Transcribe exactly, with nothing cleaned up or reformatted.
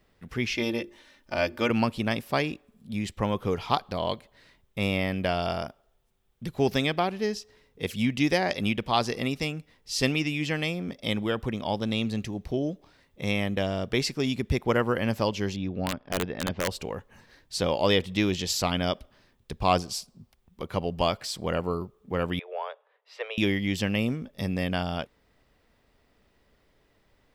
Appreciate it. Uh, go to Monkey Knife Fight, use promo code HOTDOG, and uh, the cool thing about it is, if you do that and you deposit anything, send me the username, and we're putting all the names into a pool. And uh, basically, you could pick whatever N F L jersey you want out of the N F L store. So all you have to do is just sign up, deposit a couple bucks, whatever, whatever you want. Send me your username, and then uh,